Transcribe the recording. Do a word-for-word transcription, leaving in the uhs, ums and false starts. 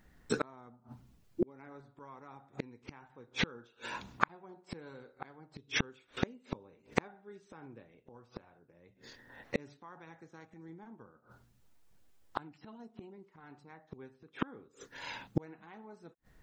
uh, when I was brought up in the Catholic Church, I went to I went to church faithfully every Sunday or Saturday as far back as I can remember, until I came in contact with the truth. When I was a